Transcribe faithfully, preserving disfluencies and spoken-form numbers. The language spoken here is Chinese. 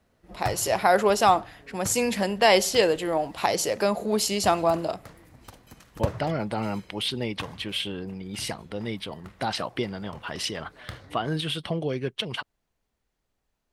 排泄，还是说像什么新陈代谢的这种排泄，跟呼吸相关的？我当然当然不是那种就是你想的那种大小便的那种排泄了，反正就是通过一个正常